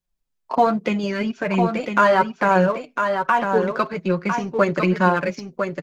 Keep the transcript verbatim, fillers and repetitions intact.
contenido diferente, contenido adaptado diferente, al público adaptado objetivo que se al encuentra público en cada objetivo que se región. encuentra.